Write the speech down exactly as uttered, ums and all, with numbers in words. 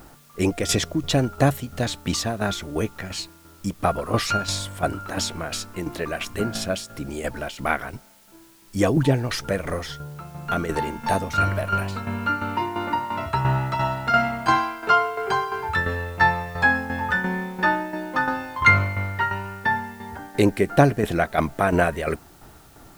en que se escuchan tácitas pisadas huecas y pavorosas fantasmas entre las densas tinieblas vagan, y aúllan los perros amedrentados al verlas. En que tal vez la campana de algún